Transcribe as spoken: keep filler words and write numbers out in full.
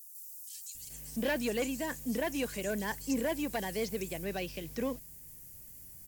Radio Lérida, Radio Gerona y Radio Panadés de Villanueva y Geltrú